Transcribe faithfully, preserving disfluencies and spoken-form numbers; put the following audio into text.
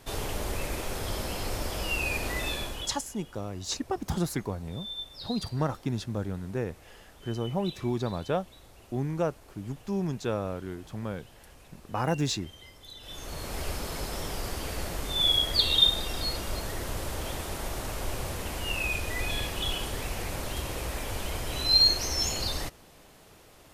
찼으니까 이 실밥이 터졌을 거 아니에요? 형이 정말 아끼는 신발이었는데, 그래서 형이 들어오자마자 온갖 그 육두 문자를 정말 말하듯이